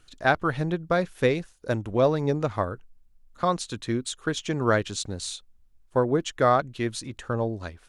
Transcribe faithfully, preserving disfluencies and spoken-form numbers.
apprehended by faith and dwelling in the heart, constitutes Christian righteousness, for which God gives eternal life.